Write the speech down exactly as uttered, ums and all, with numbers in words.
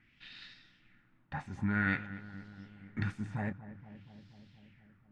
Das ist eine. Das ist halt.